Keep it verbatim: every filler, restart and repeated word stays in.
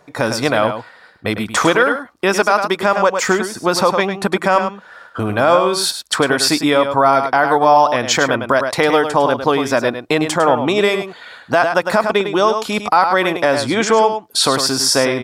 Because, you know, maybe Twitter is about to become what Truth was hoping to become. Who knows? Twitter C E O Parag Agrawal and Chairman Bret Taylor told employees at an internal meeting that the company will keep operating as usual. Sources say